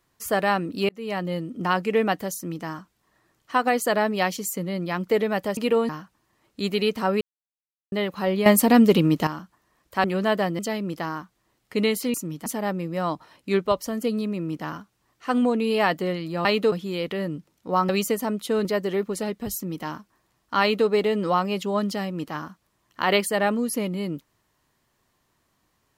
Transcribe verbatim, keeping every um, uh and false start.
사람 예드야는 나귀를 맡았습니다. 하갈 사람 야시스는 양떼를 맡아 슬기로운 이들이 다윗을 관리한 사람들입니다. 다음 요나단은 자입니다. 그는 슬기로운 사람이며 율법 선생님입니다. 학모니의 아들 아히도히엘은 왕 다윗의 삼촌 자들을 보살폈습니다. 아히도벨은 왕의 조언자입니다. 아렉 사람 후세는